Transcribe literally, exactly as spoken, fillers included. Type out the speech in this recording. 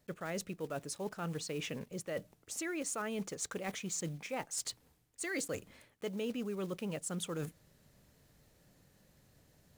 surprise people about this whole conversation is that serious scientists could actually suggest, seriously, that maybe we were looking at some sort of